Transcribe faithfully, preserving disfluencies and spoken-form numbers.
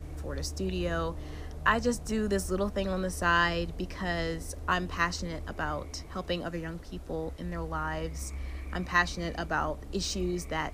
for the studio. I just do this little thing on the side because I'm passionate about helping other young people in their lives. I'm passionate about issues that